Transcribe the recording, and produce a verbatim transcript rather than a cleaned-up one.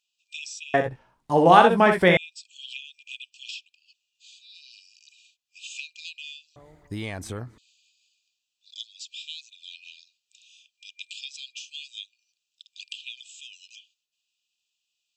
said, a lot of my fans The answer.